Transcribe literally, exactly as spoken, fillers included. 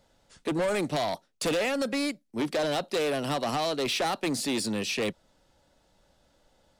Good morning, Paul. Today on The Beat, we've got an update on how the holiday shopping season is shaping.